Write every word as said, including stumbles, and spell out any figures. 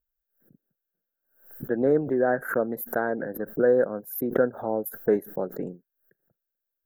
The name derived from his time as a player on Seton Hall's baseball team.